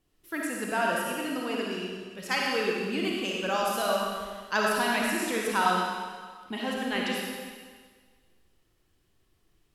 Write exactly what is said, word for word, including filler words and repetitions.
differences about us, even in the way that we, besides the way we communicate, but also, I was telling my sisters how my husband and I just